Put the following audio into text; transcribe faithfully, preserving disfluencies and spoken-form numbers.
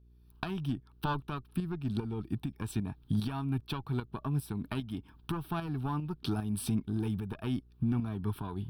ꯑꯩꯒꯤ ꯄꯥꯎꯇꯥꯛ ꯄꯤꯕꯒꯤ ꯂꯂꯣꯟ ꯏꯇꯤꯛ ꯑꯁꯤꯅ ꯌꯥꯝꯅ ꯆꯥꯎꯈꯠꯂꯛꯄ ꯑꯃꯁꯨꯡ ꯑꯩꯒꯤ ꯄ꯭ꯔꯣꯐꯥꯏꯜ ꯋꯥꯡꯕ ꯀ꯭ꯂꯥꯏꯟꯠꯁꯤꯡ ꯂꯩꯕꯗ ꯑꯩ ꯅꯨꯡꯉꯥꯏꯕ ꯐꯥꯎꯏ꯫